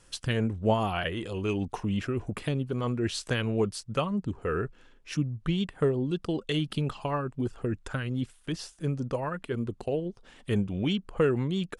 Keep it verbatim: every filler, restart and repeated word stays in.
understand why a little creature who can't even understand what's done to her should beat her little aching heart with her tiny fist in the dark and the cold and weep her meek